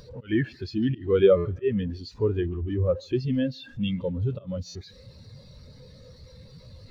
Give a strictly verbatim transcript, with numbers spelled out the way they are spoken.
oli ühtlasi ülikooli akadeemilise spordiklubi juhatuse esimees ning oma südameasjaks